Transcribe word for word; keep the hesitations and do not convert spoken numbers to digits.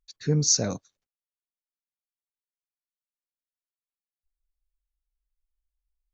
himself